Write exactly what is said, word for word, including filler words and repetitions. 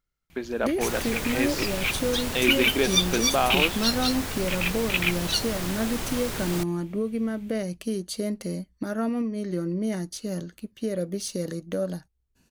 pues de la población es, es de ingresos pues bajos. Maromo million mia achiel ki piero abich dólar.